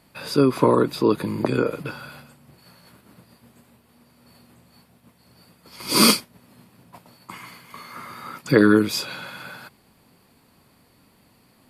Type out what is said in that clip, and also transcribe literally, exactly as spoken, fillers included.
So far it's looking good. There's